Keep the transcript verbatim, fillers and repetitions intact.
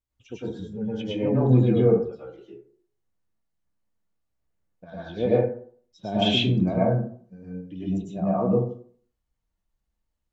Çok hızlı öyle umut ediyorum tabii ki. Bence sen şimdiden e, biletini alıp